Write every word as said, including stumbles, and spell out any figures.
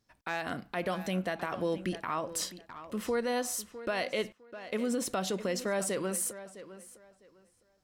Um, I don't think that that will be out before this, but it it was a special place for us. It was